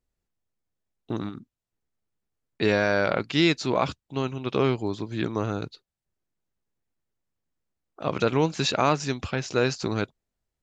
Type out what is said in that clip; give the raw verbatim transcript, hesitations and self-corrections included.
Und ja, geht so achthundert, neunhundert Euro, so wie immer halt. Aber da lohnt sich Asien Preis-Leistung halt